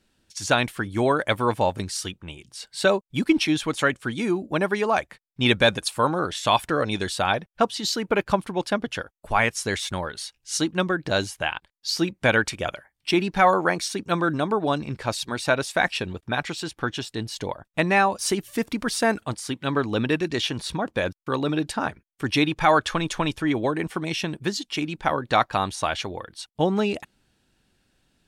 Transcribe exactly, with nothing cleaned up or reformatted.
It's designed for your ever-evolving sleep needs, so you can choose what's right for you whenever you like. Need a bed that's firmer or softer on either side? Helps you sleep at a comfortable temperature, quiets their snores. Sleep Number does that. Sleep better together. J D Power ranks Sleep Number number one in customer satisfaction with mattresses purchased in-store. And now, save fifty percent on Sleep Number limited edition smart beds for a limited time. For J D Power twenty twenty-three award information, visit j d power dot com slash awards. Only